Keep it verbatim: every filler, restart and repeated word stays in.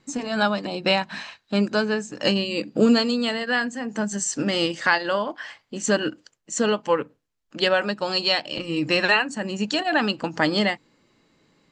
Sería una buena idea. Entonces, eh, una niña de danza, entonces me jaló y sol- solo por llevarme con ella eh, de danza, ni siquiera era mi compañera.